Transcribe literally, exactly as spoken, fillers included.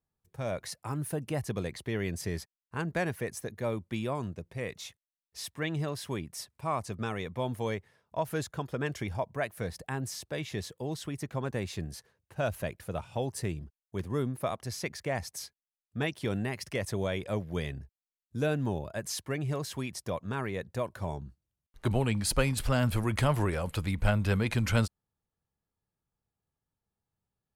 perks, unforgettable experiences, and benefits that go beyond the pitch. Spring Hill Suites, part of Marriott Bonvoy, offers complimentary hot breakfast and spacious all-suite accommodations, perfect for the whole team, with room for up to six guests. Make your next getaway a win. Learn more at spring hill suites dot marriott dot com. Good morning. Spain's plan for recovery after the pandemic and trans